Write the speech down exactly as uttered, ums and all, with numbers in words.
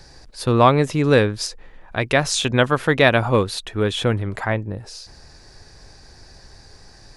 So long as he lives, a guest should never forget a host who has shown him kindness.